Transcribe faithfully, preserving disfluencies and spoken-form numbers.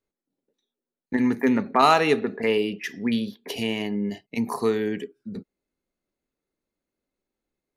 Then within the body of the page, we can include the